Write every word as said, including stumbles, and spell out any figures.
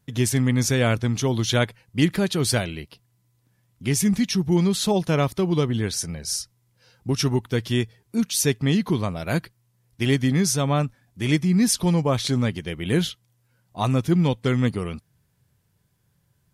Gezinmenize yardımcı olacak birkaç özellik. Gezinti çubuğunu sol tarafta bulabilirsiniz. Bu çubuktaki üç sekmeyi kullanarak dilediğiniz zaman dilediğiniz konu başlığına gidebilir, anlatım notlarını görün.